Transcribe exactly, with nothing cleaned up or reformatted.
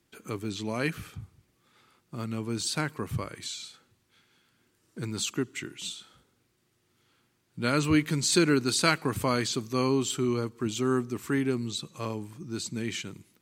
of his life and of his sacrifice in the Scriptures. And as we consider the sacrifice of those who have preserved the freedoms of this nation,